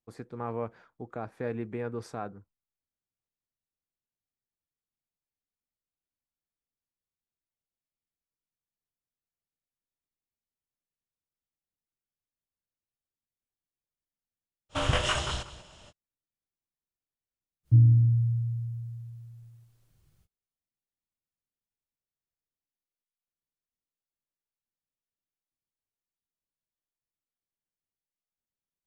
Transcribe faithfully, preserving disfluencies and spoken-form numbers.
Você tomava o café ali bem adoçado?